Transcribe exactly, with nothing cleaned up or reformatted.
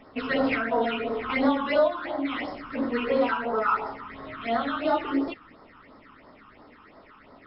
It's a circle, and they'll build a nest completely out of the rock. And